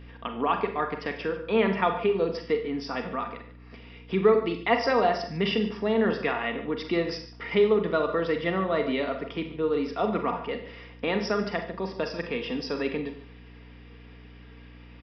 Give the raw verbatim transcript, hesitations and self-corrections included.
on rocket architecture and how payloads fit inside the rocket. He wrote the S L S Mission Planner's Guide, which gives payload developers a general idea of the capabilities of the rocket and some technical specifications so they can